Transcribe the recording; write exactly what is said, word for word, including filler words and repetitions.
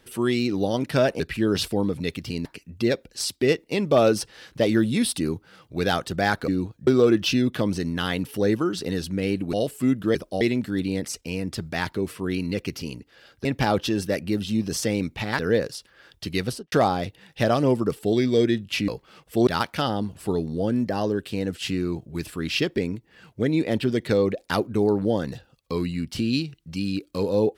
free, long cut, the purest form of nicotine. Dip, spit, and buzz that you're used to without tobacco. Fully Loaded Chew comes in nine flavors and is made with all food grade, all ingredients, and tobacco-free nicotine in pouches that gives you the same pack there is. To give us a try, head on over to Fully Loaded Chew dot com for a one dollar can of chew with free shipping when you enter the code outdoor one, O U T D O O